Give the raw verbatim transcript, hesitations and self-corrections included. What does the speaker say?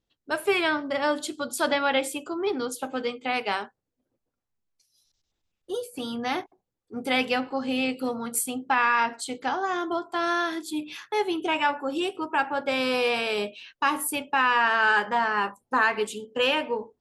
Meu filho, eu, tipo, só demorei cinco minutos pra poder entregar. Enfim, né? Entreguei o currículo muito simpática. Olá, boa tarde. Eu vim entregar o currículo para poder participar da vaga de emprego.